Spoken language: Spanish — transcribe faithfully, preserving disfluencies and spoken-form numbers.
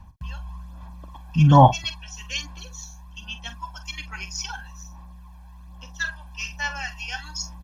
que no, no tiene precedentes y ni tampoco tiene proyecciones. Es algo que estaba, digamos,